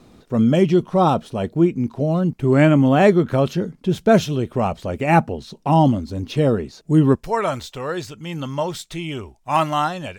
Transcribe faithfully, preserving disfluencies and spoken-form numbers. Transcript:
From major crops like wheat and corn to animal agriculture to specialty crops like apples, almonds, and cherries. We report on stories that mean the most to you. Online at